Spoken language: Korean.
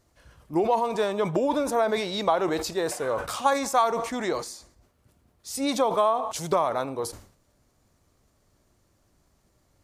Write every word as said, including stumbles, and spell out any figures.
로마 황제는요, 모든 사람에게 이 말을 외치게 했어요. 카이사르 큐리오스. 시저가 주다라는 것을.